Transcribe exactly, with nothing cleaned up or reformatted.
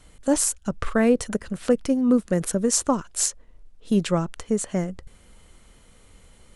Thus a prey to the conflicting movements of his thoughts, he dropped his head.